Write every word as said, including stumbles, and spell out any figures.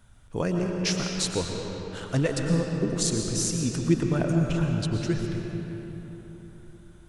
For I laid traps for her, and let her also perceive whither my own plans were drifting.